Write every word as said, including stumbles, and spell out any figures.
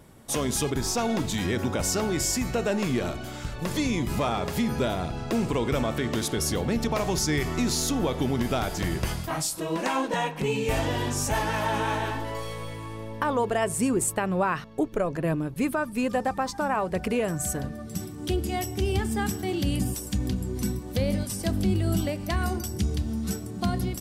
Sobre saúde, educação e cidadania. Viva a Vida! Um programa feito especialmente para você e sua comunidade. Pastoral da Criança. Alô Brasil, está no ar o programa Viva a Vida da Pastoral da Criança. Quem quer criança feliz, ver o seu filho legal, pode